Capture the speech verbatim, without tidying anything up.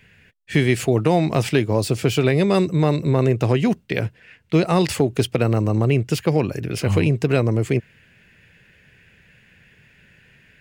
hur vi får dem att flyghavsar. För så länge man, man, man inte har gjort det, då är allt fokus på den ändan man inte ska hålla i. Det vill säga, jag får inte bränna mig, får inte